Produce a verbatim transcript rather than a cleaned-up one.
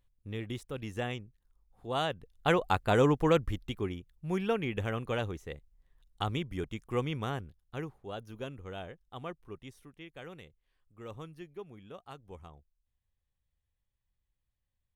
নিৰ্দিষ্ট ডিজাইন, সোৱাদ আৰু আকাৰৰ ওপৰত ভিত্তি কৰি মূল্য নিৰ্ধাৰণ কৰা হৈছে। আমি ব্যতিক্ৰমী মান আৰু সোৱাদ যোগান ধৰাৰ আমাৰ প্ৰতিশ্ৰুতিৰ কাৰণে গ্ৰহণযোগ্য মূল্য আগবঢ়াওঁ।